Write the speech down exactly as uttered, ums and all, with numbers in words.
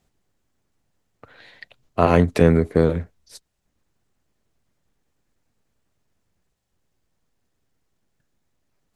Ah, entendo, cara.